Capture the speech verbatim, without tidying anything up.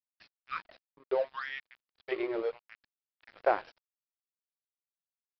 Don't worry, speaking a little bit too fast.